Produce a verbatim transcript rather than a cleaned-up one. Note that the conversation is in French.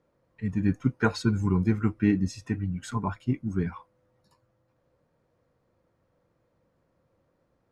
et d'aider toute personne voulant développer des systèmes Linux embarqués ouverts.